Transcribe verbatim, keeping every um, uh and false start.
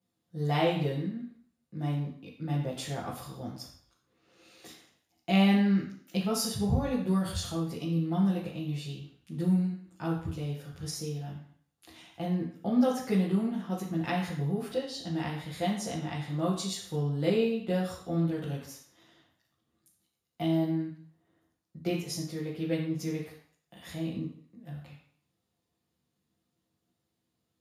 Leiden mijn, mijn bachelor afgerond. En ik was dus behoorlijk doorgeschoten in die mannelijke energie. Doen, output leveren, presteren. En om dat te kunnen doen had ik mijn eigen behoeftes en mijn eigen grenzen en mijn eigen emoties volledig onderdrukt. En dit is natuurlijk, je bent natuurlijk geen... Oké. Okay.